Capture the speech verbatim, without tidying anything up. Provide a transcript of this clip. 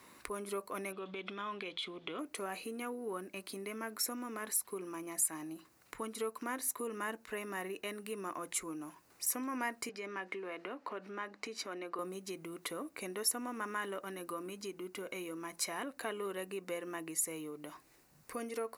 Puonjruok onego obed maonge chudo, to ahinya wuon e kinde mag somo mar skul manyasani. Puonjruok mar skul mar praimari en gima ochuno. Somo mar tije mag lwedo kod mag tich onego omii ji duto, kendo somo mamalo onego omii ji duto e yo machal kaluwore gi ber ma giseyudo. Puonjruok